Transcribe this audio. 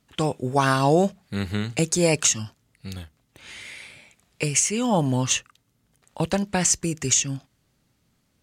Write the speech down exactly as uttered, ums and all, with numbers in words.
το wow mm-hmm. εκεί έξω. Ναι. Εσύ όμως όταν πας σπίτι σου